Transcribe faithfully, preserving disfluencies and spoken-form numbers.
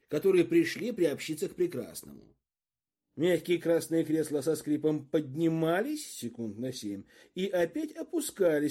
которые пришли приобщиться к прекрасному. Мягкие красные кресла со скрипом поднимались секунд на семь и опять опускались,